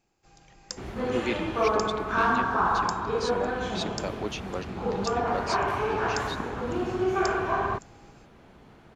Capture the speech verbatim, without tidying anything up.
Уверен, что выступления на тему голосования всегда очень важны для делегаций и общества.